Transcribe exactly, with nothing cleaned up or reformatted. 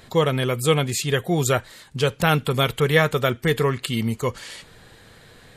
ancora nella zona di Siracusa, già tanto martoriata dal petrolchimico.